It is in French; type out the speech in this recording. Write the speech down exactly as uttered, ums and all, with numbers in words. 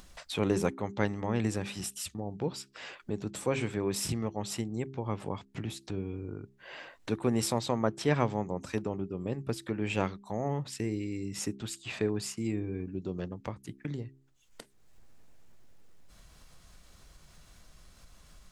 sur les accompagnements et les investissements en bourse, mais toutefois, je vais aussi me renseigner pour avoir plus de, de connaissances en matière avant d'entrer dans le domaine, parce que le jargon, c'est, c'est tout ce qui fait aussi euh, le domaine en particulier.